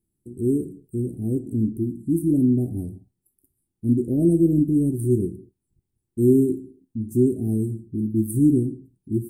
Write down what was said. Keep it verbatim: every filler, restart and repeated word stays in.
A, A ith entry is lambda I, and the all other entries are zero. A, J I will be zero if